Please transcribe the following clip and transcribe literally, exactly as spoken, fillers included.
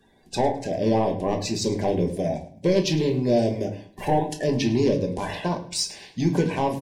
talk to A I, perhaps you're some kind of uh, burgeoning um, prompt engineer, then perhaps you could have